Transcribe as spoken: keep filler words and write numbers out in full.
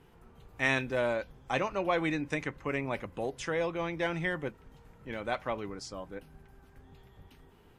And uh, I don't know why we didn't think of putting like a bolt trail going down here, but you know, that probably would have solved it.